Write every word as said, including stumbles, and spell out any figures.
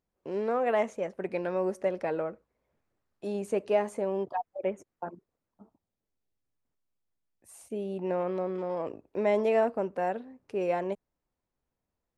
No, gracias, porque no me gusta el calor. Y sé que hace un calor espantoso. Sí, no, no, no. Me han llegado a contar que han...